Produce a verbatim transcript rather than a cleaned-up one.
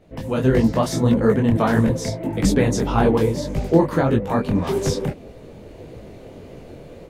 Whether in bustling urban environments, expansive highways, or crowded parking lots,